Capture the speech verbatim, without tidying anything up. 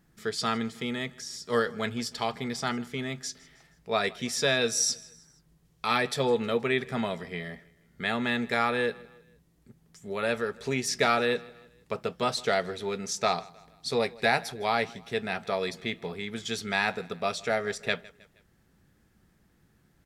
for Simon Phoenix, or when he's talking to Simon Phoenix, like, he says, I told nobody to come over here. Mailman got it, whatever, police got it, but the bus drivers wouldn't stop. So, like, that's why he kidnapped all these people. He was just mad that the bus drivers kept